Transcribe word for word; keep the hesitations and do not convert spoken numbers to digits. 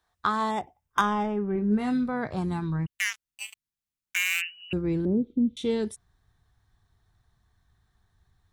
I I remember and I'm re- the relationships